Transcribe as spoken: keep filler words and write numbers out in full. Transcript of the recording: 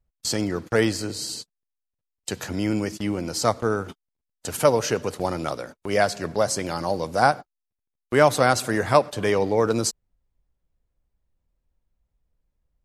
sing your praises, to commune with you in the supper, to fellowship with one another. We ask your blessing on all of that. We also ask for your help today, O Lord, in the